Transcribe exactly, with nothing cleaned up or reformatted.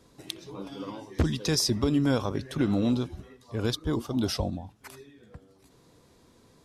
Politesse et bonne humeur avec tout le monde, et respect aux femmes de chambre.